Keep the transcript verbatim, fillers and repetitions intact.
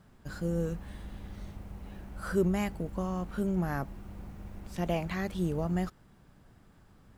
คือคือแม่กูก็เพิ่งมาแสดงท่าทีว่าไม่